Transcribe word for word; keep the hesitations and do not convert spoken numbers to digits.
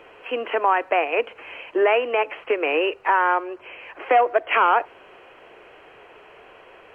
into my bed, lay next to me, um, felt the touch.